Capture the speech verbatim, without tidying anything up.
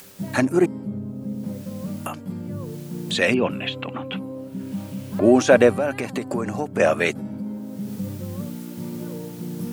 Hän yritti. Se ei onnistunut. Kuun säde välkehti kuin hopeaveitsi.